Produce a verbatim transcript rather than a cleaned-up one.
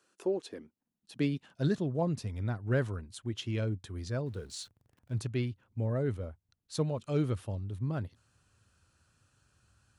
thought him to be a little wanting in that reverence which he owed to his elders, and to be, moreover, somewhat over-fond of money.